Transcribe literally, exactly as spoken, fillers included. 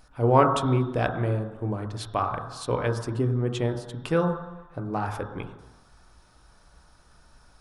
I want to meet that man whom I despise, so as to give him a chance to kill and laugh at me.